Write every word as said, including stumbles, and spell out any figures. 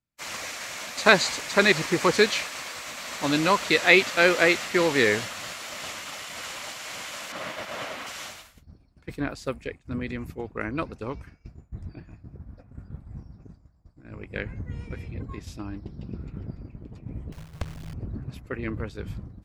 Test ten eighty p footage on the Nokia eight oh eight PureView. Picking out a subject in the medium foreground, not the dog. There we go, looking at this sign. It's pretty impressive.